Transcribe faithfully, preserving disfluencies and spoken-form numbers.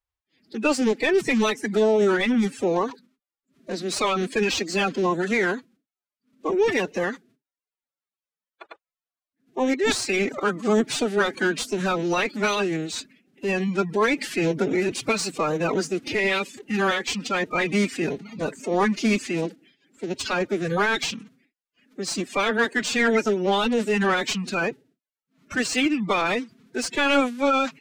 It doesn't look anything like the goal we're aiming for, as we saw in the finished example over here, but we'll get there. What we do see are groups of records that have like values in the break field that we had specified. That was the K F interaction type I D field, that foreign key field for the type of interaction. We see five records here with a one of the interaction type, preceded by this kind of uh,